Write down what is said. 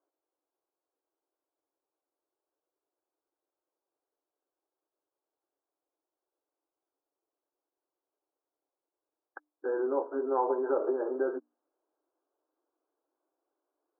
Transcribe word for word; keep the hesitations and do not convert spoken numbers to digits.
Ele não fez uma organização ainda.